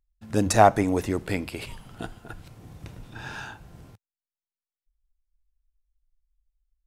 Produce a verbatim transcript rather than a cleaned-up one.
than tapping with your pinky.